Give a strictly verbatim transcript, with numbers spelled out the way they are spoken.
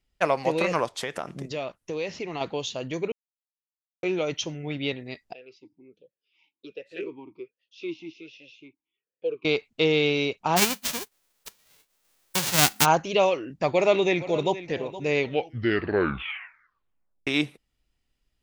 A los Te voy monstruos a, no los chetan, tío. ya, te voy a decir una cosa. Yo creo que lo ha hecho muy bien en, e- en ese punto. Y te explico ¿Sí? por qué. Sí, sí, sí, sí, sí. Porque eh, ha hecho, o sea, ha tirado. ¿Te acuerdas lo del cordóptero? De, Wo- De Rise. Sí.